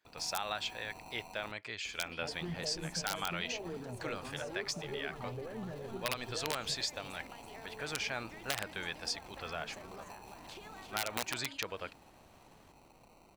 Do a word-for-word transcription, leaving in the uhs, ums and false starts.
A szálláshelyek, éttermek és rendezvényhelyszínek számára is különféle textíliákat, valamint az o em Systemnek, hogy közösen lehetővé teszik utazásunkat. Mára búcsúzik Csabatak.